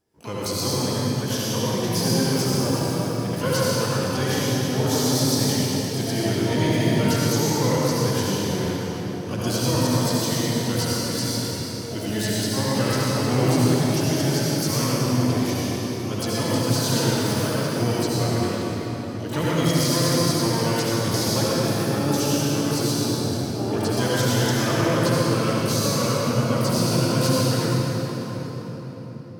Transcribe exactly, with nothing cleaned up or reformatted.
But it was something that should not be considered as a level, investment recommendation, or solicitation to deal with any investments or products that they should do, and does not constitute investment risk, with using this podcast for those of the contributors at the time of publication, and do not necessarily reflect the board's value. The company's discussing this podcast to be selected for illustrative purposes, or to demonstrate how it is a relevant style and that is an investment.